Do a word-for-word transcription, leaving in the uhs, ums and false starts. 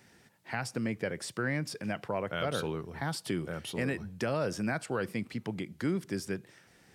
has to make that experience and that product better. Absolutely. Has to. Absolutely. And it does. And that's where I think people get goofed is that